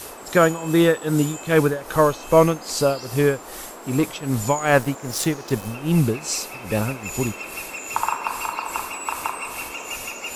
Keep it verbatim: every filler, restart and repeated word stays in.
What's going on there in the U K with our correspondence, uh, with her election via the Conservative members, about one hundred forty